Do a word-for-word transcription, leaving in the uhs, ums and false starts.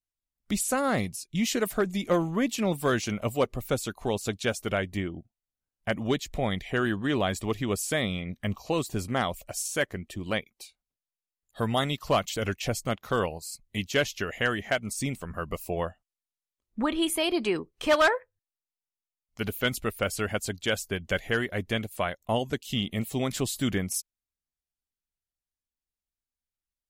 Besides, you should have heard the original version of what Professor Quirrell suggested I do." At which point Harry realized what he was saying and closed his mouth a second too late. Hermione clutched at her chestnut curls, a gesture Harry hadn't seen from her before. "What'd he say to do? Kill her?" The defense professor had suggested that Harry identify all the key influential students